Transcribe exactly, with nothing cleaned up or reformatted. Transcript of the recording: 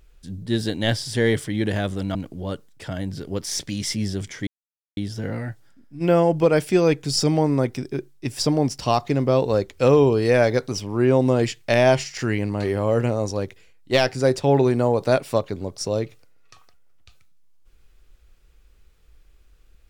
Is it necessary for you to have the non- what kinds, of, what species of trees there are? No, but I feel like someone like if someone's talking about like, oh yeah, I got this real nice ash tree in my yard, and I was like, yeah, because I totally know what that fucking looks like.